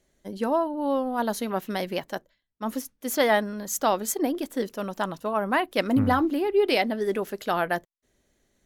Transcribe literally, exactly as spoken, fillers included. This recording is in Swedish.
Jag och alla som jobbar för mig vet att man får inte säga en stavelse negativt om något annat varumärke. Men mm. ibland blev det ju det när vi då förklarade att